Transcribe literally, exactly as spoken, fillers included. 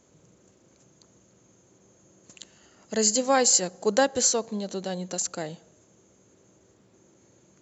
раздевайся куда песок мне туда не таскай